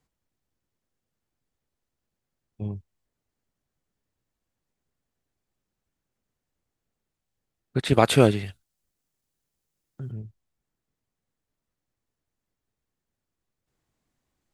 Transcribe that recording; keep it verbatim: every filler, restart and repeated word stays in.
음. 그치, 맞춰야지. 음.